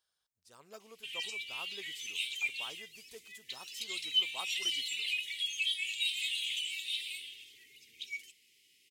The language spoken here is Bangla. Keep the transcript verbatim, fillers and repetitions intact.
জানলাগুলোতে তখনও দাগ লেগেছিল আর বাইরের দিকটায় কিছু দাগ ছিল যেগুলো বাদ পড়ে গেছিল।